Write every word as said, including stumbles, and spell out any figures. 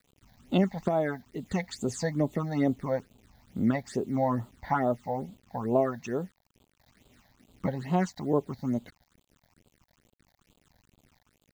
Amplifier, it takes the signal from the input, makes it more powerful or larger, but it has to work within the